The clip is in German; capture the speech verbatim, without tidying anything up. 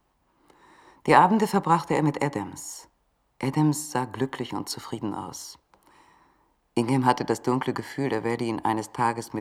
Die Abende verbrachte er mit Adams. Adams sah glücklich und zufrieden aus. Ingham hatte das dunkle Gefühl, er werde ihn eines Tages mit